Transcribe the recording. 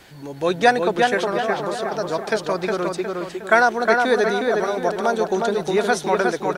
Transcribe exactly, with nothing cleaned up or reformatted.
वैज्ञानिक विश्लेषण आवश्यकता यथेष्ट अधिक रही कारण आप देखिए जदि वर्तमान जो कहते जीएफएस मॉडल